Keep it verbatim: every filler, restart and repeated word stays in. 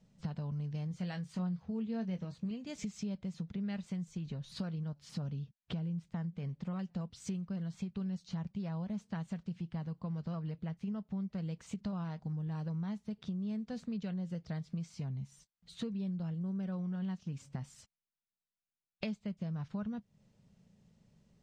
estadounidense lanzó en julio de dos mil diecisiete su primer sencillo Sorry Not Sorry, que al instante entró al top cinco en los iTunes Chart y ahora está certificado como doble platino. El éxito ha acumulado más de quinientos millones de transmisiones, subiendo al número uno en las listas. Este tema forma